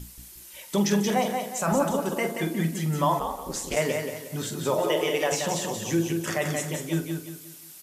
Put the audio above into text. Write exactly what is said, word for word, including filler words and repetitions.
Donc je dirais, ça montre peut-être que ultimement, au ciel, nous aurons des révélations sur Dieu, Dieu très mystérieux.